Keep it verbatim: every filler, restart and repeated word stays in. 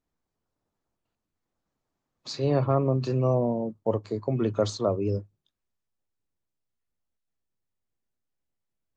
Sí, ajá, no entiendo por qué complicarse la vida.